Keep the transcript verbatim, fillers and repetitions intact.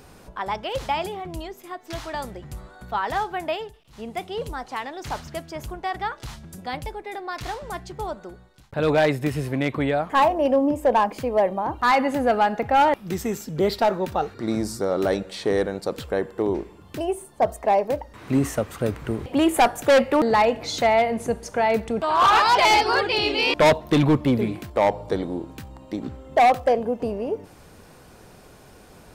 అలాగే daily హండ్ news హ్యాప్స్ లో కూడా ఉంది. ఫాలో అవ్వండి. ఇంతకీ మా ఛానల్ ను సబ్స్క్రైబ్ చేసుకుంటారుగా, గంట కొట్టడం మాత్రం మర్చిపోవద్దు. Hello guys, this is Vinay Kuya. Hi, Nirumi Sonakshi Verma. Hi, this is Avantika. This is Daystar Gopal. Please uh, like, share and subscribe to. Please subscribe it. Please subscribe to. Please subscribe to. Like, share and subscribe to Top Telugu T V. Top Telugu T V. Top Telugu T V. Top Telugu T V.